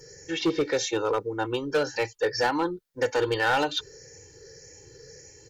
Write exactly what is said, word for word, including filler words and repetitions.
Justificació de l'abonament dels drets d'examen determinarà l'exclusió.